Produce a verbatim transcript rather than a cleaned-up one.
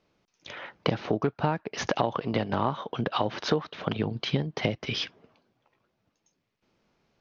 Der Vogelpark ist auch in der Nach- und Aufzucht von Jungtieren tätig.